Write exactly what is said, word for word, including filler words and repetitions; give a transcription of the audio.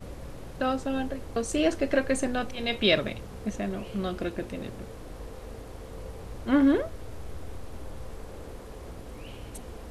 Todos saben ricos. Sí, es que creo que ese no tiene pierde. Ese no, no creo que tiene pierde. Ujú.